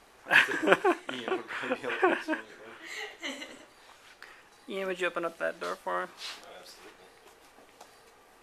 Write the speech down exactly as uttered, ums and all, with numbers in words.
Ian, would you open up that door for her?